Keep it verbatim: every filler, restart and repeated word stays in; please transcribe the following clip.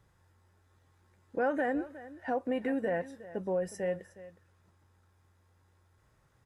"Well then, help me do that," the boy said.